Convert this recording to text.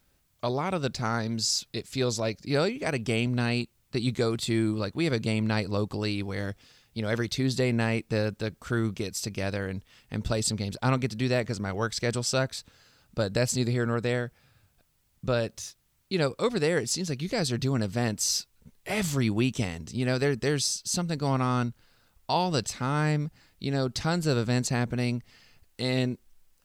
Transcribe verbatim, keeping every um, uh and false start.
a lot of the times it feels like, you know, you got a game night that you go to. Like we have a game night locally where, you know, every Tuesday night the the crew gets together and, and play some games. I don't get to do that because my work schedule sucks, but that's neither here nor there. But, you know, over there it seems like you guys are doing events every weekend. You know, there there's something going on all the time, you know, tons of events happening. And